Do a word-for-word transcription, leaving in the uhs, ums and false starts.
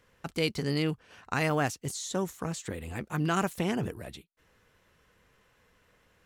update to the new iOS. It's so frustrating. I'm, I'm not a fan of it, Reggie.